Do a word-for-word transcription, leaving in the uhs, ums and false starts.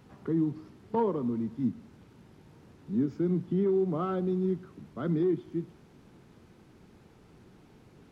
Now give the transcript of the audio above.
в сторону летит. Не сынки у маменек помещить.